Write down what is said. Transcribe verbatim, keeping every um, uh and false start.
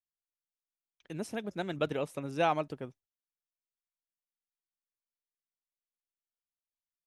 الناس هناك بتنام من بدري اصلا، ازاي عملتوا كده؟